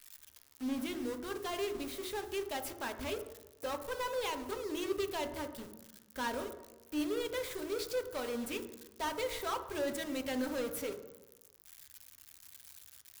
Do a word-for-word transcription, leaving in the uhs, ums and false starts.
নিজের মোটর গাড়ির বিশেষজ্ঞের কাছে পাঠাই, তখন আমি একদম নির্বিকার থাকি, কারণ তিনি এটা সুনিশ্চিত করেন যে তাদের সব প্রয়োজন মেটানো হয়েছে।